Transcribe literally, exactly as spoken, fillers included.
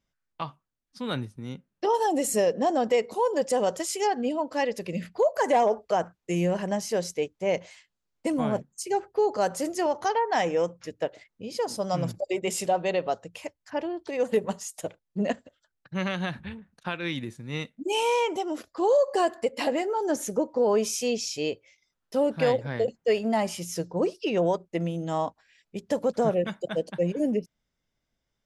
あ、そうなんですね。そうなんです。なので、今度じゃあ私が日本帰るときに福岡で会おうかっていう話をしていて、でもはい。私が福岡は全然わからないよって言ったら、いいじゃん、そんなの二うん。人で調べればってけ軽く言われました。ね軽いですね。ねえ、でも福岡って食べ物すごく美味しいし、東京ほはいはい。ど人いないし、すごいよってみんな行ったことある人たちがいるんです。